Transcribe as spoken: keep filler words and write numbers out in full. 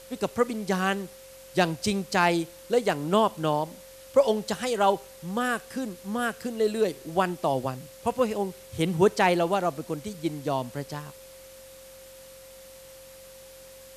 ด้วยกับพระวิญญาณอย่างจริงใจและอย่างนอบน้อมพระองค์จะให้เรามากขึ้นมากขึ้นเรื่อยๆวันต่อวันเพราะพระองค์เห็นหัวใจเราว่าเราเป็นคนที่ยินยอมพระเจ้า